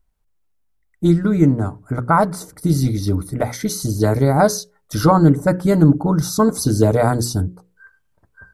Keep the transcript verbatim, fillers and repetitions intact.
Illu yenna: Lqaɛa ad d-tefk tizegzewt, leḥcic s zzerriɛa-s, ttjuṛ n lfakya n mkul ṣṣenf s zzerriɛa-nsent.